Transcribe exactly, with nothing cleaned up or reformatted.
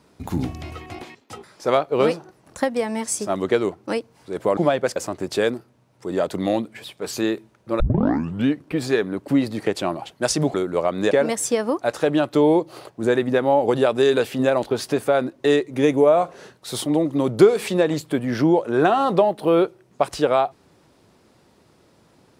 Coup. Ça va, heureuse? Oui, très bien, merci. C'est un beau cadeau. Oui. Vous allez pouvoir le passer à Saint-Etienne. Vous pouvez dire à tout le monde, je suis passé dans la du Q C M, le quiz du Chrétien en marche. Merci beaucoup de le, le ramener. Merci à vous. À très bientôt. Vous allez évidemment regarder la finale entre Stéphane et Grégoire. Ce sont donc nos deux finalistes du jour. L'un d'entre eux partira